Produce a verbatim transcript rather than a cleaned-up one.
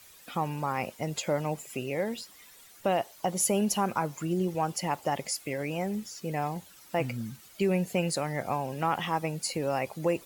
overcome my internal fears. But at the same time, I really want to have that experience, you know, like mm-hmm. doing things on your own, not having to like wait